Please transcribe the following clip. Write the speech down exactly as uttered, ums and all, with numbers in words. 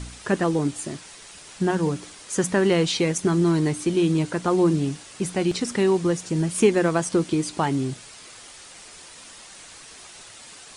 Каталонцы. Народ, составляющий основное население Каталонии, исторической области на северо-востоке Испании.